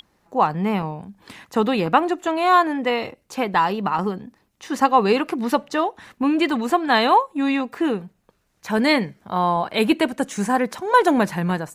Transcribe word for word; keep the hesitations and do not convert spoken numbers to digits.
왔네요. 저도 예방접종해야 하는데 제 나이 마흔. 주사가 왜 이렇게 무섭죠? 뭉디도 무섭나요? 유유크. 저는 어 아기 때부터 주사를 정말 정말 잘 맞았어요.